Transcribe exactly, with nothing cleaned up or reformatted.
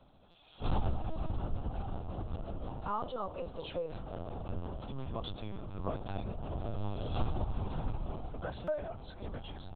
Our job is the truth. You really want to do the right thing. Best day out, ski bitches.